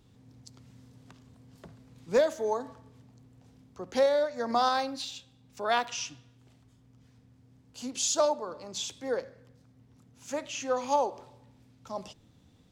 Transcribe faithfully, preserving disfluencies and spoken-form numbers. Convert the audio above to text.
Therefore, prepare your minds for action. Keep sober in spirit. Fix your hope completely